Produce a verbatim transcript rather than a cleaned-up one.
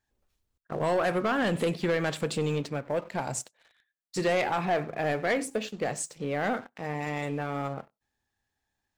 Hello, everyone, and thank you very much for tuning into my podcast. Today, I have a very special guest here, and uh,